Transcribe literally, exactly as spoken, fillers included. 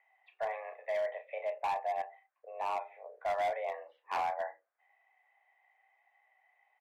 Spring, they were defeated by the Novgorodians, however.